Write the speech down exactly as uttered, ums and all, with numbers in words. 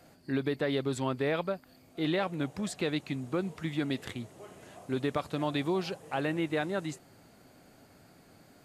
Le bétail a besoin d'herbe et l'herbe ne pousse qu'avec une bonne pluviométrie. Le département des Vosges a l'année dernière